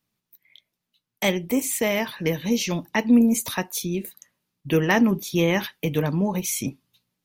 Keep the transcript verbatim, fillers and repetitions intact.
Elle dessert les régions administratives de Lanaudière et de la Mauricie.